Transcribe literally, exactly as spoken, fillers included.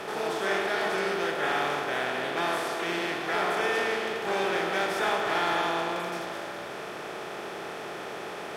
Pull straight down to the ground, and he must be browsing, pulling the southbound.